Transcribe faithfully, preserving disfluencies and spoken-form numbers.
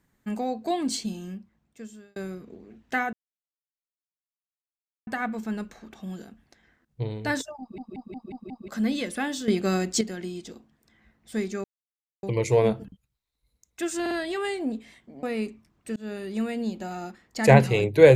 能够共情，就是大大部分的普通人，嗯，但是可能也算是一个既得利益者，所以就怎么说呢？就是因为你会，就是因为你的家庭条件。家庭对